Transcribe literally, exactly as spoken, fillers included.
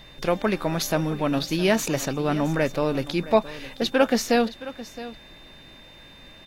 Metrópoli, ¿cómo está? Muy buenos días. Les saludo a nombre de todo el equipo. Espero que esté